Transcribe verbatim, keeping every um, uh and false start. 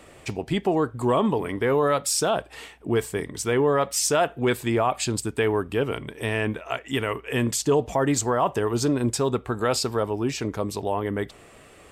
People were grumbling. They were upset with things. They were upset with the options that they were given. And, uh, you know, and still parties were out there. It wasn't until the Progressive Revolution comes along and makes